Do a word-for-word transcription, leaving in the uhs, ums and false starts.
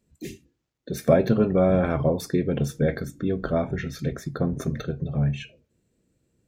Des Weiteren war er Herausgeber des Werkes Biographisches Lexikon zum Dritten Reich.